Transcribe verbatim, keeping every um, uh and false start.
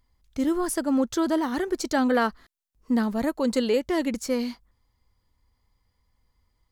திருவாசகம் முற்றோதல் ஆரம்பிச்சுட்டாங்களா? நான் வர கொஞ்சம் லேட்டாகிடுச்சே.